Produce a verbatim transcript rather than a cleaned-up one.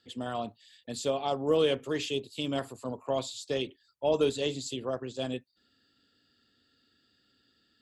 Maryland. And so I really appreciate the team effort from across the state, all those agencies represented.